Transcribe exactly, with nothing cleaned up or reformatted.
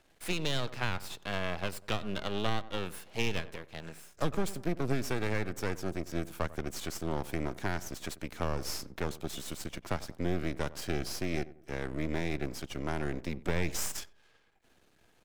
female cast uh, has gotten a lot of hate out there, Kenneth. Of course, the people who say they hate it say it's nothing to do with the fact that it's just an all-female cast. It's just because Ghostbusters was such a classic movie that to see it uh, remade in such a manner and debased